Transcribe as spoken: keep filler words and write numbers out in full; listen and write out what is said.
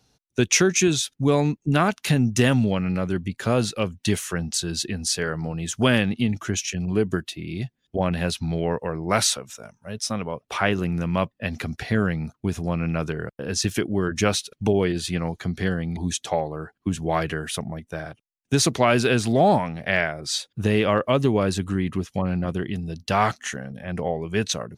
The churches will not condemn one another because of differences in ceremonies when, in Christian liberty, one has more or less of them, right? It's not about piling them up and comparing with one another as if it were just boys, you know, comparing who's taller, who's wider, something like that. This applies as long as they are otherwise agreed with one another in the doctrine and all of its articles.